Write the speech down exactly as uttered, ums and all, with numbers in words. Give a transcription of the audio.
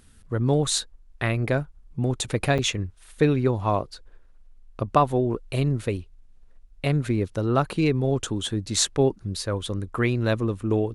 Remorse, anger, mortification fill your heart. Above all, envy. Envy of the lucky immortals who disport themselves on the green level of Lord.